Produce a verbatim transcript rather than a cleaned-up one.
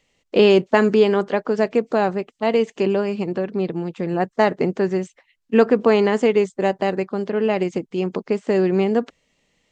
Eh, también otra cosa que puede afectar es que lo dejen dormir mucho en la tarde. Entonces, lo que pueden hacer es tratar de controlar ese tiempo que esté durmiendo